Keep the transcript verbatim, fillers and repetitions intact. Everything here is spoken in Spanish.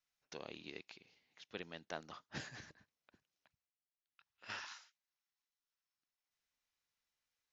Estoy ahí de que experimentando.